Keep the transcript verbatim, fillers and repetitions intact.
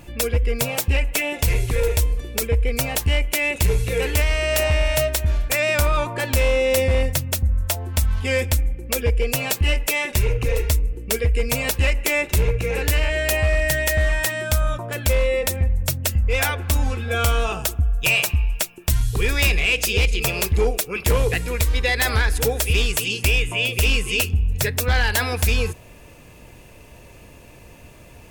Muleke ni ateke, muleke ni ateke, kale, eh oh kale, yeah. Muleke ni ateke, muleke ni ateke, kale, oh kale, eh Abdullah, yeah. Wewe na eti eti ni mtu, mtu. Tatulipida na masu fizi, fizi, fizi. Tatulala na mfizi.